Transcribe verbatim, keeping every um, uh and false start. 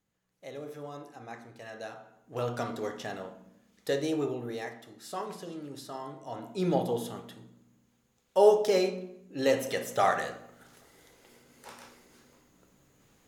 Hello everyone, I'm Max from Canada. Welcome to our channel. Today we will react to Song's new song on Immortal Song two. Okay, let's get started.